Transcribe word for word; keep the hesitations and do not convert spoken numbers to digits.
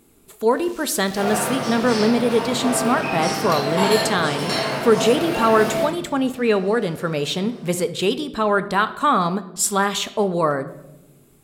forty percent on the Sleep Number limited edition smart bed for a limited time. For J D Power twenty twenty-three award information, visit j d power dot com slash award.